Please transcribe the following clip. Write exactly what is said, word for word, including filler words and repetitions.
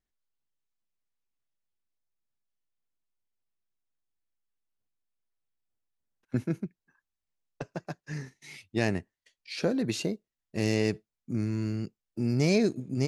Yani şöyle bir şey. E, m, ne,